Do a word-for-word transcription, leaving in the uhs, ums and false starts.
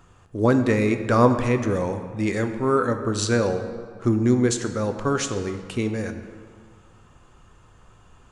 One day, Dom Pedro, the Emperor of Brazil, who knew Mister Bell personally, came in.